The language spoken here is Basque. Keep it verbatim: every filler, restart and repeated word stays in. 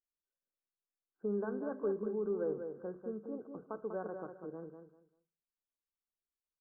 Finlandiako hiriburu den Helsinkin ospatu beharrekoak ziren.